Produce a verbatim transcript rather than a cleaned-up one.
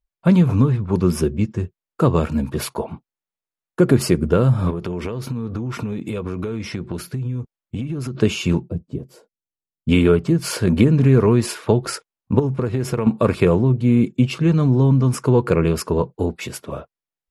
они вновь будут забиты коварным песком. Как и всегда, в эту ужасную, душную и обжигающую пустыню ее затащил отец. Ее отец, Генри Ройс Фокс, был профессором археологии и членом Лондонского королевского общества.